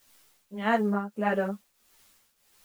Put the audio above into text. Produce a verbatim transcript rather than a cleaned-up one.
Mi alma, claro.